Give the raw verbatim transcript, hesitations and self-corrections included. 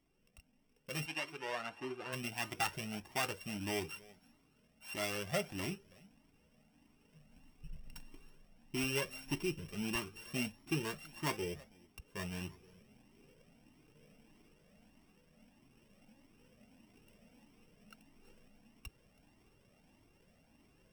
But if you get to the answers, and you have the backing of quite a few lords, so hopefully he gets to keep it, and you don't see too much trouble from him.